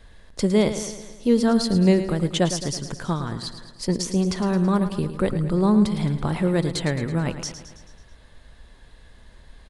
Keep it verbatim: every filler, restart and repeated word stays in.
To this, he was also moved by the justice of the cause, since the entire monarchy of Britain belonged to him by hereditary right.